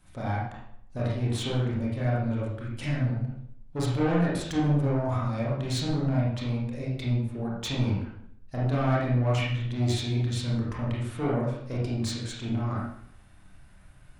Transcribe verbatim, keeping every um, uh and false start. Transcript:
fact that he had served in the cabinet of Buchanan, was born at Steubenville, Ohio, December nineteenth, eighteen fourteen, and died in Washington, D C, December twenty-fourth, eighteen sixty-nine.